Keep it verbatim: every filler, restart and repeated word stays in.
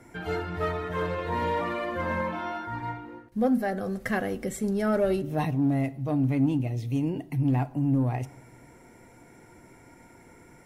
Bonvenon, caraj gesinjoroj. Varme bonvenigas vin en la unua